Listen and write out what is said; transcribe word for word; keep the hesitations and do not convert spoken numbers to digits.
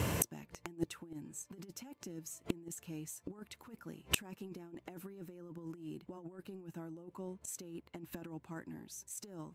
suspect and the twins. The detectives, in this case, worked quickly, tracking down every available lead while working with our local, state, and federal partners. Still,